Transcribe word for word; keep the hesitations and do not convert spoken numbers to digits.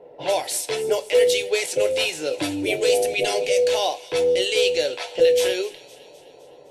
Horse, no energy waste, no diesel. We race and we don't get caught. Illegal, hella true.